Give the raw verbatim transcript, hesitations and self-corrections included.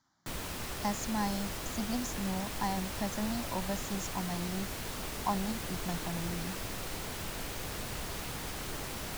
As my siblings know, I am presently overseas on my leave on leave with my family.